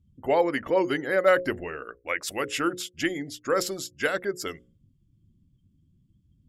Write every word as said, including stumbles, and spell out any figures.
quality clothing and activewear, like sweatshirts, jeans, dresses, jackets, and